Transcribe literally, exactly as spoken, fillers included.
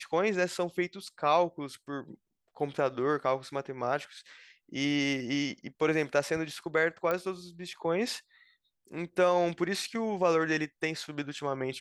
bitcoins, né, são feitos cálculos por computador, cálculos matemáticos, e, e, e por exemplo, está sendo descoberto quase todos os bitcoins, então por isso que o valor dele tem subido ultimamente.